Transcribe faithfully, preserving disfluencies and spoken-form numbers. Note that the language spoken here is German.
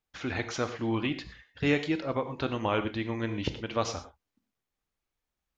Teufmelhexafluorid reagiert aber unter Normalbedingungen nicht mit Wasser.